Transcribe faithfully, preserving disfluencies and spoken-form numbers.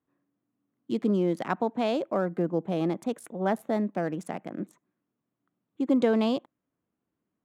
You can use Apple Pay or Google Pay, and it takes less than thirty seconds. You can donate